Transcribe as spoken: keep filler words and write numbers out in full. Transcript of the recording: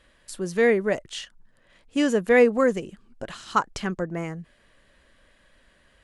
was very rich. He was a very worthy but hot-tempered man.